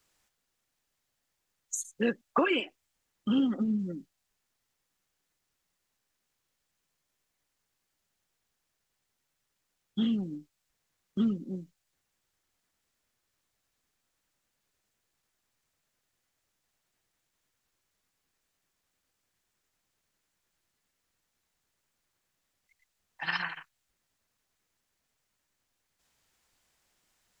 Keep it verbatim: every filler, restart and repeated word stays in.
すっごい。うんうん。うん。うんうん。ああ。